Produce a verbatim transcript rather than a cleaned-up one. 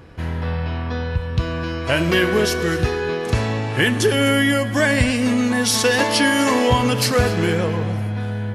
And they whispered into your brain, they set you on the treadmill